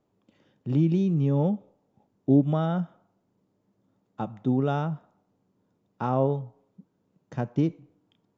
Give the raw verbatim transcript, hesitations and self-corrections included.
Lily Neo Umar Abdullah Al Khatib